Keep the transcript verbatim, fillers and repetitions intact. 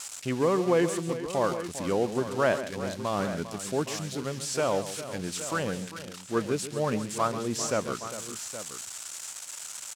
He rode away from the park with the old regret in his mind that the fortunes of himself and his friend were this morning finally severed.